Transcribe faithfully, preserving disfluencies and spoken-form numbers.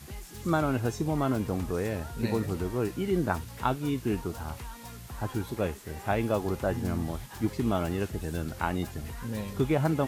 십만 원에서 십오만 원 정도의 기본소득을 네. 일 인당 아기들도 다 다 줄 수가 있어요. 사 인 가구로 따지면 뭐 육십만 원 이렇게 되는 안이죠. 네. 그게 한덩